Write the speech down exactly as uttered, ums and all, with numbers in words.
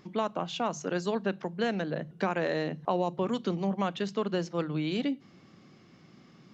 întâmplat așa, să rezolve problemele care au apărut în urma acestor dezvăluiri,